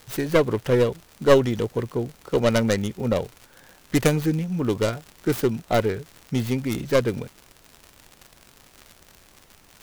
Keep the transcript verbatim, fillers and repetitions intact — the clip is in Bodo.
से जाब्रबथायाव गावनि नखरखौ खोमानांनायनि उनाव बिथांजोनि मुलुगा गोसोम आरो मिजिं गैयै जादोंमोन।